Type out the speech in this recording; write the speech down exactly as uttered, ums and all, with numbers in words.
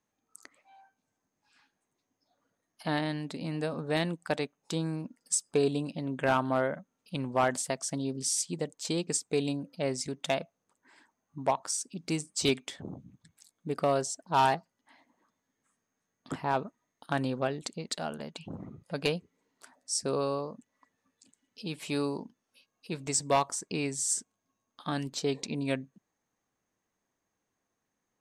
And in the when correcting spelling and grammar in word section, you will see that check spelling as you type box. It is checked because I have enabled it already. Okay, so if you if this box is unchecked in your